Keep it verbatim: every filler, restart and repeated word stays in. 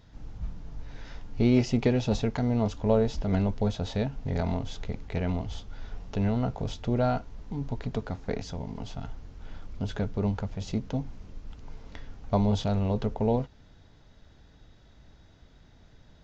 Y si quieres hacer cambio en los colores también lo puedes hacer. Digamos que queremos tener una costura un poquito café, eso vamos a buscar por un cafecito. Vamos al otro color